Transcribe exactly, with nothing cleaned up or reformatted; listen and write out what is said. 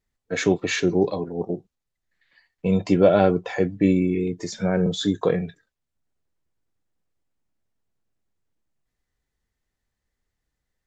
بشوف الشروق أو الغروب. انتي بقى بتحبي تسمعي الموسيقى امتى؟